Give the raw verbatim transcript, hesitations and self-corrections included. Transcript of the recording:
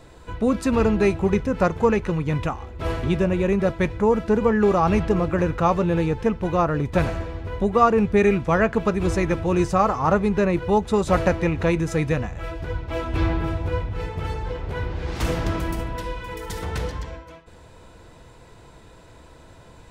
பூச்சி மருந்தை குடித்து தற்கொலைக்கு முயன்றார். இதனை அறிந்த பெற்றோர் திருவள்ளூர் அனைத்து மகளிர் காவல் நிலையத்தில் புகார் அளித்தனர். புகாரின் பேரில் வழக்கு பதிவு செய்த போலீசார் அரவிந்தனை போக்சோ சட்டத்தில் கைது செய்தனர்.